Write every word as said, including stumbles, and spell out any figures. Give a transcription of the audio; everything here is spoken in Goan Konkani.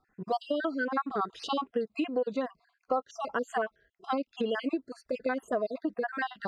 गोंया हांगा म्हापशां प्रिती भोजन कक्ष आसा थंय किल्यांनी पुस्तकां सवाय भितर मेळटा।